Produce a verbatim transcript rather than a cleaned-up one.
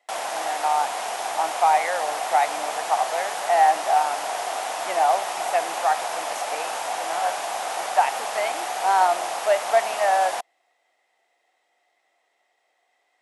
when they're not on fire or driving over toddlers. And, um, you know, he sends rockets into space, you know, that's, that's a thing. Um, but running a